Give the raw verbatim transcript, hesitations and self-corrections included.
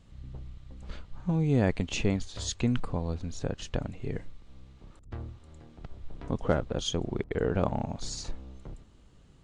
Oh yeah, I can change the skin colors and such down here. Oh crap, that's a weird ass.